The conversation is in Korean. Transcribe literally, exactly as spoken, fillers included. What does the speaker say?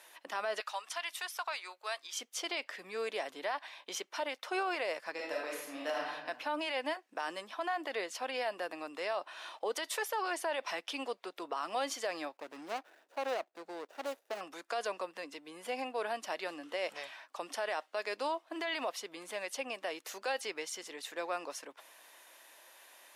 다만 이제 검찰이 출석을 요구한 이십칠 일 금요일이 아니라 이십팔 일 토요일에 가겠다고 했습니다. 평일에는 많은 현안들을 처리해야 한다는 건데요. 어제 출석 의사를 밝힌 곳도 또 망원시장이었거든요. 설을 앞두고 탈핵상, 물가점검 등 이제 민생 행보를 한 자리였는데 네. 검찰의 압박에도 흔들림 없이 민생을 챙긴다. 이 두 가지 메시지를 주려고 한 것으로